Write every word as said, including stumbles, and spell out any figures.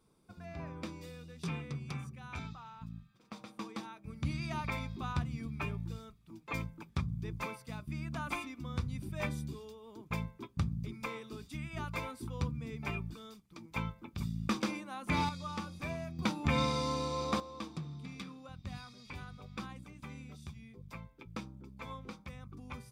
Eu deixei escapar. Foi a agonia que pariu meu canto. Depois que a vida se manifestou, em melodia transformei meu canto. E nas águas ecoou que o eterno já não mais existe. Como o tempo